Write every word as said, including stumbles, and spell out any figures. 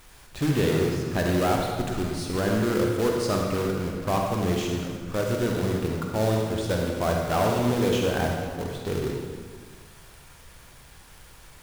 Two days had elapsed between the surrender of Fort Sumter and the proclamation of President Lincoln calling for seventy-five thousand militia at Fort Stewart.